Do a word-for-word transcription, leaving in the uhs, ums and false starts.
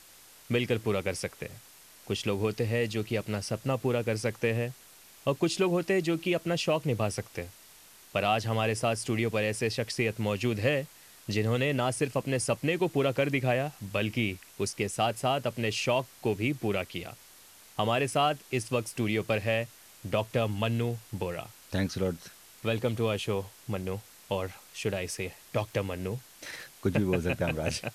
मिलकर पूरा कर सकते हैं। कुछ लोग होते हैं जो कि अपना सपना पूरा कर सकते हैं और कुछ लोग होते हैं जो कि अपना शौक़ निभा सकते हैं। पर आज हमारे साथ स्टूडियो पर ऐसे शख्सियत मौजूद है जिन्होंने ना सिर्फ अपने सपने को पूरा कर दिखाया बल्कि उसके साथ साथ अपने शौक़ को भी पूरा किया। हमारे साथ इस वक्त स्टूडियो पर है doctor Mannu Bora. Thanks lot. Welcome to our show Mannu, और शुड आई से डॉक्टर मन्नू? कुछ भी बोल सकते हैं राज।